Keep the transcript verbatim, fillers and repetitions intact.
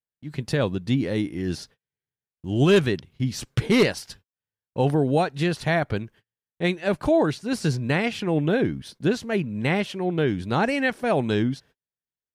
You can tell the D A is livid. He's pissed over what just happened. And, of course, this is national news. This made national news, not N F L news.